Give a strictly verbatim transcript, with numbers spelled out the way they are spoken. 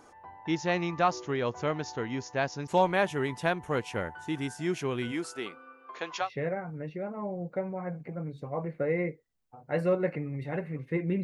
is an industrial thermistor used as in for measuring temperature. It is usually used in conjunction. الشارع ماشي، انا وكم واحد كده من صحابي، فايه عايز اقول لك ان مش عارف الفي- مين